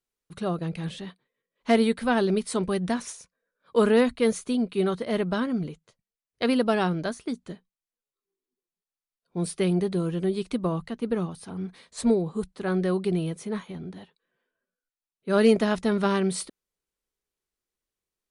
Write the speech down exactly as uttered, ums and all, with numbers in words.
klagan kanske. Här är ju kvalmigt som på ett dass. Och röken stinker ju något erbarmligt. Jag ville bara andas lite. Hon stängde dörren och gick tillbaka till brasan, småhuttrande och gned sina händer. Jag har inte haft en varm stund.